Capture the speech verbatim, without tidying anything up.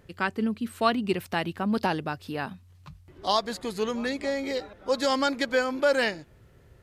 कातिलों की फौरी गिरफ्तारी का मुतालबा किया। आप इसको जुल्म नहीं कहेंगे? वो जो अमन के पैगंबर हैं,